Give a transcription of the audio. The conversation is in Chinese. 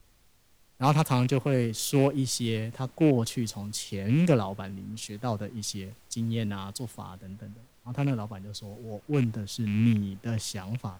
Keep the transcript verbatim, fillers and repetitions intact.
然后他常常就会说一些他过去从前一个老板里面学到的一些经验啊、做法等等的。然后他那个老板就说：“我问的是你的想法